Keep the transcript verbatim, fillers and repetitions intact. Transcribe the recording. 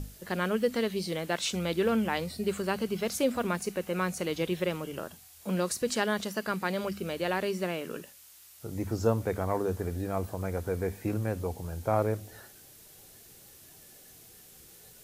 Pe canalul de televiziune, dar și în mediul online, sunt difuzate diverse informații pe tema înțelegerii vremurilor. Un loc special în această campanie multimedia are Israelul. Difuzăm pe canalul de televiziune Alfa Omega T V filme, documentare,